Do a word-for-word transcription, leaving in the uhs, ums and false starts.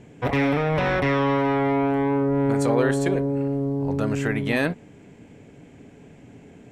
That's all there is to it. I'll demonstrate again.